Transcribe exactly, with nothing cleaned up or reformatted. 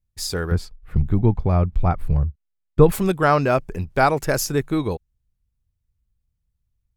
service from Google Cloud Platform. Built from the ground up and battle-tested at Google,